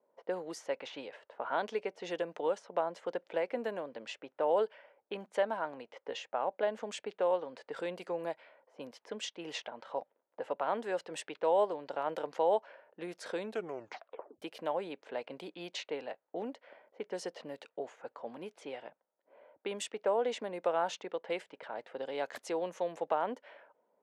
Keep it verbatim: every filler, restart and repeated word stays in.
Der Aussagen schifft. Verhandlungen zwischen dem Berufsverband der Pflegenden und dem Spital im Zusammenhang mit den Sparplänen vom Spital und den Kündigungen sind zum Stillstand gekommen. Der Verband wirft dem Spital unter anderem vor, Leute zu kündigen und die neue Pflegende einzustellen. Und sie dürfen nicht offen kommunizieren. Beim Spital ist man überrascht über die Heftigkeit der Reaktion vom Verband